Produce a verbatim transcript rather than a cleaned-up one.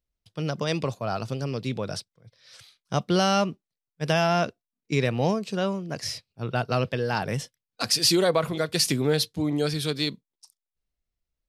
Πρέπει να πω, δεν προχωράω, αφού δεν κάνω τίποτα. Απλά μετά ηρεμώ και λέω, εντάξει, λάλλω πελάρες. Εντάξει, σίγουρα υπάρχουν κάποιες στιγμές που νιώθεις ότι